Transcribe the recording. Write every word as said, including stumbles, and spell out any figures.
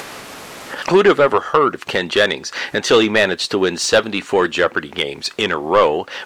Who'd have ever heard of Ken Jennings until he managed to win seventy-four Jeopardy games in a row